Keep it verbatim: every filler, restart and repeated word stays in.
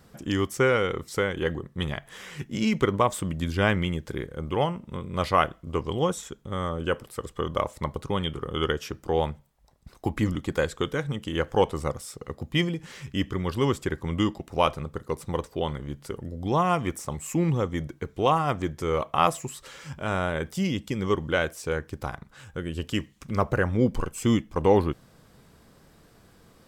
І оце все якби міняє. І придбав собі ді джей ай Mini три дрон. На жаль, довелось. Я про це розповідав на Патреоні, до речі, про купівлю китайської техніки. Я проти зараз купівлі і при можливості рекомендую купувати, наприклад, смартфони від Google, від Samsung, від Apple, від Asus, ті, які не виробляються Китаєм, які напряму працюють, продовжують